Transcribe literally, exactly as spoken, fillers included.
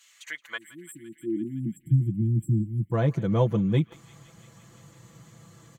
Strict measures break at a Melbourne meat